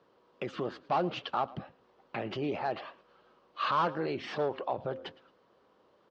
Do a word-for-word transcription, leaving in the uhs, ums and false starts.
It was bunched up, and he had hardly thought of it